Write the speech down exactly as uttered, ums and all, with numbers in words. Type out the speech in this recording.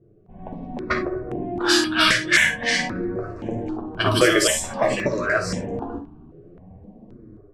I'm like, like, glass.